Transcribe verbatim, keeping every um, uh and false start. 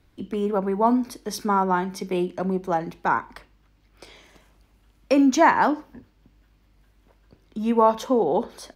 be when we want the smile line to be, and we blend back. In gel, you are taught